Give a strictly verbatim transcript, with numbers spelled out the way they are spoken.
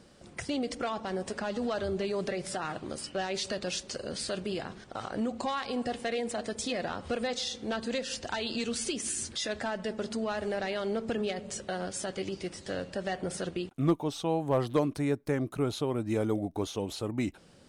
Kthimit prapa në të kaluarën dhe jo drejtësardhmës, dhe ai shtet është Serbia. Nuk ka interferenca të tjera, përveç natyrisht ai i Rusisë që ka depërtuar në rajon nëpërmjet satelitit të, të vet në Serbi. Në Kosovë vazhdon të jetë temë kryesore dialogu Kosovë-Serbi.